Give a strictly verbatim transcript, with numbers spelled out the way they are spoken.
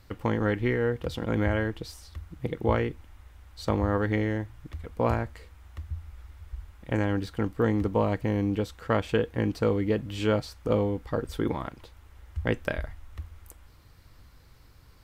A point right here, doesn't really matter, just make it white. Somewhere over here, make it black. And then we're just going to bring the black in and just crush it until we get just the parts we want. Right there.